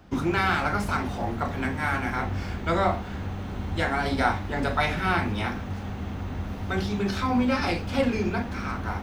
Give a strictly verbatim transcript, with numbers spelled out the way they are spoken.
อยู่ข้างหน้าแล้วก็สั่งของกับพนักงานนะครับแล้วก็อย่างอะไรอีกอะอย่างจะไปห้างอย่างเงี้ยบางทีมันเข้าไม่ได้แค่ลืมหน้ากากอะ